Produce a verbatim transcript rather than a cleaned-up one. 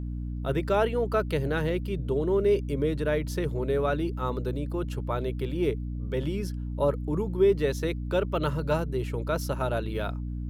अधिकारियों का कहना है कि दोनों ने इमेजराइट से होने वाली आमदनी को छुपाने के लिए बेलीज़ और उरुग्वे जैसे कर पनाहगाह देशों का सहारा लिया।